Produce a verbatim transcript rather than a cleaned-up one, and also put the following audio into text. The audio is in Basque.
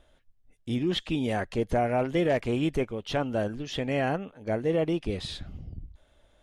Iruzkinak eta galderak egiteko txanda heldu zenean, galderarik ez.